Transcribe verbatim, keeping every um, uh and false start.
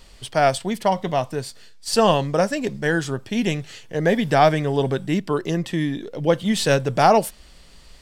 past, we've talked about this some, but I think it bears repeating and maybe diving a little bit deeper into what you said, the battle